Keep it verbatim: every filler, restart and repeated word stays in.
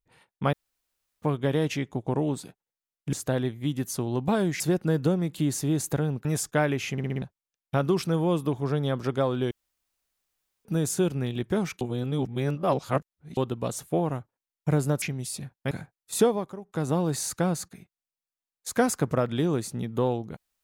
Запах горячей кукурузы. Стали видеться улыбающие цветные домики и свист рынка, не скалящими, а душный воздух уже не обжигал легкие. Сырные лепешки, военный миндал, воды Босфора, разночимися. Все вокруг казалось сказкой. Сказка продлилась недолго.